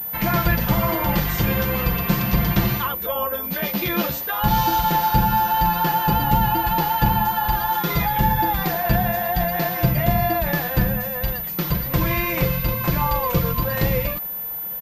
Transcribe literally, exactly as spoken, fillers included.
Coming home soon. I'm gonna make you a star.